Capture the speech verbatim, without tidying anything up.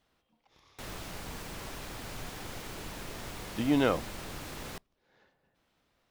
Do you know